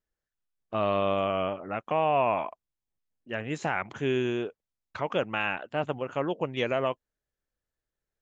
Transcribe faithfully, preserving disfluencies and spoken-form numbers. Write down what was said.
เอ่อแล้วก็อย่างที่สามคือเขาเกิดมาถ้าสมมติเขาลูกคนเดียวแล้วเรา